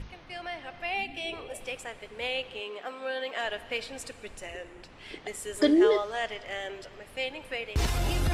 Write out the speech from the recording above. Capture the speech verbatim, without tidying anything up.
I can feel my heart breaking, mistakes I've been making. I'm running out of patience to pretend. This isn't how I'll let it end. My fading, fading.